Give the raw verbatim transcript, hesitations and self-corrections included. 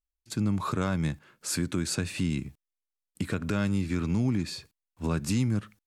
в храме Святой Софии. И когда они вернулись, Владимир